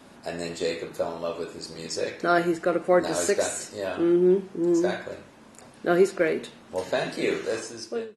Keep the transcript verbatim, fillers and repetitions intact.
and then Jacob fell in love with his music. Now he's got a quartet six. Yeah, mm-hmm, mm-hmm. Exactly. No, he's great. Well, thank you. This has been...